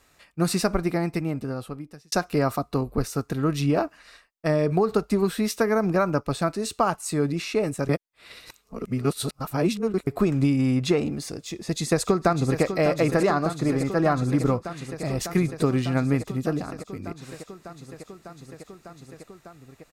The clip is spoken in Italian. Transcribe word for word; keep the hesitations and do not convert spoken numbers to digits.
Non si sa praticamente niente della sua vita, si sa che ha fatto questa trilogia, è molto attivo su Instagram, grande appassionato di spazio, di scienza, e quindi James, se ci stai ascoltando, ci perché stai ascoltando, è, è italiano, scrive in italiano, il libro è scritto originalmente in italiano, quindi